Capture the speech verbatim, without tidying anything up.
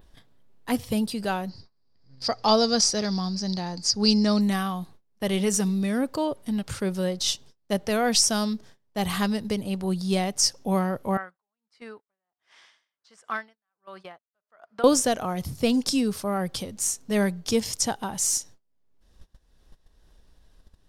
I thank you, God, for all of us that are moms and dads. We know now that it is a miracle and a privilege that there are some that haven't been able yet or, or are going to, just aren't in that role yet. But for those that are, thank you for our kids. They're a gift to us.